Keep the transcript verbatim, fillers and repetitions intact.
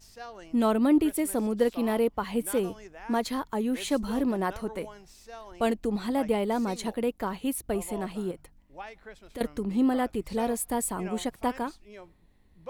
नॉर्मंडीचे समुद्रकिनारे पाहायचे माझ्या आयुष्यभर मनात होते, पण तुम्हाला द्यायला माझ्याकडे काहीच पैसे नाहीयेत, तर तुम्ही मला तिथला रस्ता सांगू शकता का?